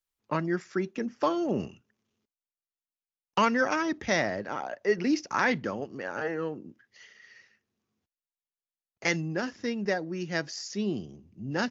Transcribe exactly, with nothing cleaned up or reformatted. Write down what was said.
on your freaking phone, on your iPad. Uh, at least I don't. I don't. And nothing that we have seen, nothing